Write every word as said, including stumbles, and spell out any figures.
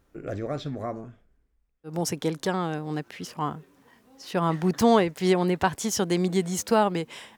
La Durance Mourad. Bon, c'est quelqu'un, on appuie sur un, sur un bouton et puis on est parti sur des milliers d'histoires, mais